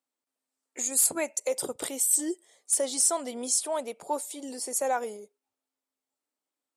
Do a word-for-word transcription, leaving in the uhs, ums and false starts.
Je souhaite être précis s'agissant des missions et des profils de ces salariés.